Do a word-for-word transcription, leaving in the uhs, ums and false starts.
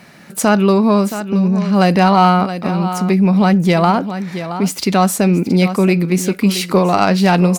Docela dlouho hledala, hledala, co bych mohla dělat. Vystřídala jsem několik vysokých škol a žádnou